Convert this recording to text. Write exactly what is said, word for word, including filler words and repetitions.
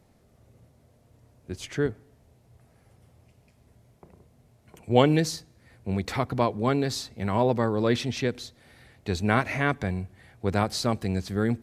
It's true. Oneness, when we talk about oneness in all of our relationships, does not happen without something that's very important.